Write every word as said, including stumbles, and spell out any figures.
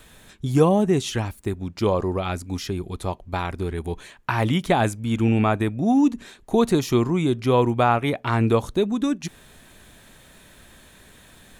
یادش رفته بود جارو رو از گوشه اتاق برداره و علی که از بیرون اومده بود کتش رو روی جارو برقی انداخته بود و ج...